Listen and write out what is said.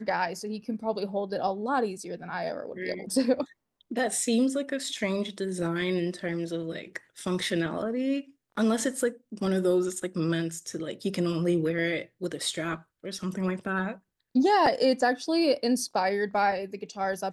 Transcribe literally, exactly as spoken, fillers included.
guy, so he can probably hold it a lot easier than I ever would be able to. That seems like a strange design in terms of like functionality, unless it's like one of those it's like meant to like you can only wear it with a strap or something like that. Yeah, it's actually inspired by the guitars that